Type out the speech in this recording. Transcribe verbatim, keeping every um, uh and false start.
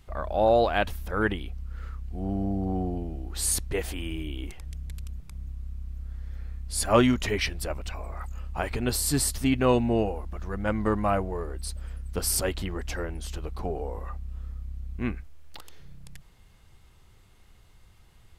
are all at thirty. Ooh, spiffy. Salutations, Avatar. I can assist thee no more, but remember my words. The psyche returns to the core. Hmm.